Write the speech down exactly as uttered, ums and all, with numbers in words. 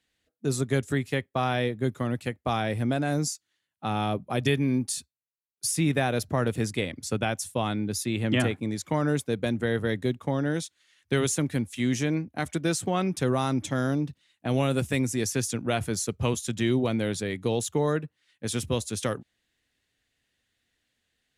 This was a good free kick by, a good corner kick by Jimenez. Uh, I didn't see that as part of his game. So that's fun to see him yeah. taking these corners. They've been very, very good corners. There was some confusion after this one. Thuram turned, and one of the things the assistant ref is supposed to do when there's a goal scored is they're supposed to start